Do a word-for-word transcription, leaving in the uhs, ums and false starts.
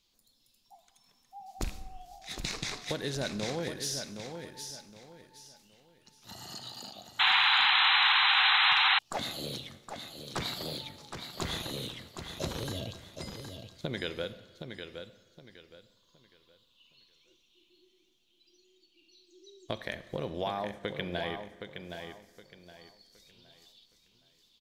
What is that noise? What is that noise? What is that noise? Let me go to bed. Let me go to bed. Let me go to bed. Let me go to bed. Let me go to bed. Okay, what a wild freaking night. Freaking night. Freaking night.